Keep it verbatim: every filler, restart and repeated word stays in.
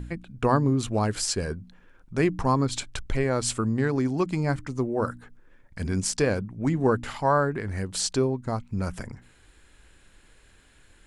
Dharmu's wife said, "They promised to pay us for merely looking after the work, and instead we worked hard and have still got nothing."